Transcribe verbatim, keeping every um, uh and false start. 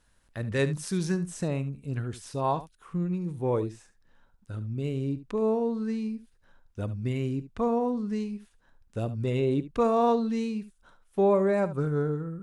And then Susan sang in her soft, crooning voice, "The maple leaf, the maple leaf, the maple leaf forever."